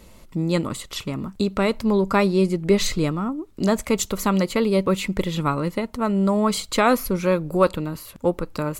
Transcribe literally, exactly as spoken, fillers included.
не носят шлема. И поэтому Лука ездит без шлема. Надо сказать, что в самом начале я очень переживала из-за этого, но сейчас уже год у нас опыта